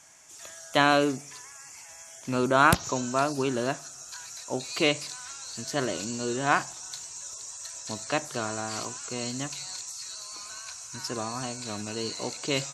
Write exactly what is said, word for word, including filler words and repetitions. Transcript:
Chờ người đó cùng với quỷ lửa. Ok, mình sẽ luyện người đó một cách gọi là ok nhất. Mình sẽ bỏ hai rồi mà đi. Ok.